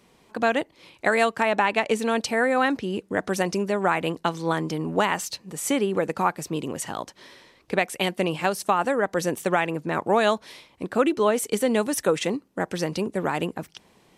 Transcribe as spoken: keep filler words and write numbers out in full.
About it, Ariel Kayabaga is an Ontario M P representing the riding of London West, the city where the caucus meeting was held. Quebec's Anthony Housefather represents the riding of Mount Royal, and Cody Blois is a Nova Scotian representing the riding of